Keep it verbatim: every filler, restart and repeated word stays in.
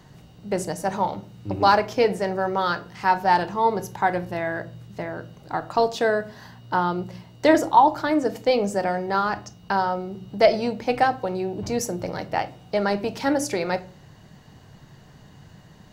business at home. Mm-hmm. A lot of kids in Vermont have that at home. It's part of their, their our culture. Um, there's all kinds of things that are not, um, that you pick up when you do something like that. It might be chemistry. It might